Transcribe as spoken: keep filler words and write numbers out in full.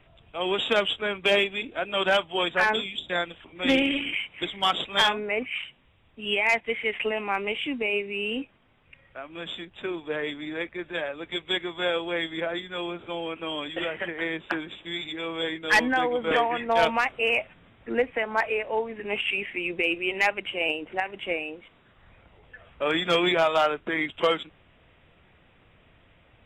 Oh, what's up, Slim Baby? I know that voice. I um, knew you sounded familiar. This is my Slim. I miss. Yes, this is Slim. I miss you, baby. I miss you too, baby. Look at that. Look at Bigger Bell Wavy. How you know what's going on? You got your ears to the street. You already know. I know what's going on. My ear. Listen, my ear always in the street for you, baby. It never changed. Never changed. Oh, you know we got a lot of things personal.